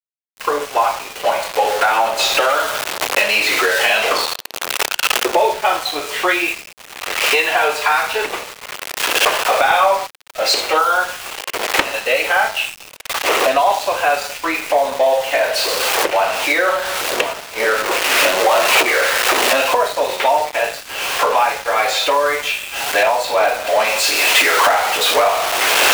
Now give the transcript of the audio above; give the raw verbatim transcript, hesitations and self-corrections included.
Improved locking points, both bow and stern, and easy grip handles. The boat comes with three in-house hatches, a bow, a stern, and a day hatch, and also has three foam bulkheads, one here, one here, and one here. And of course those bulkheads provide dry storage. They also add buoyancy to your craft as well.